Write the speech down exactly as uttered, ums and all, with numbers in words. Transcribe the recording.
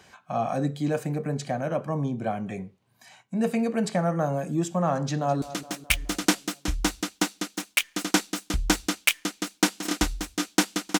அது கீழே finger print scanner, அப்புறம் மீ பிராண்டிங். இந்த ஃபிங்கர் பிரிண்ட் ஸ்கேனர் நாங்கள் யூஸ் பண்ண அஞ்சு நாள்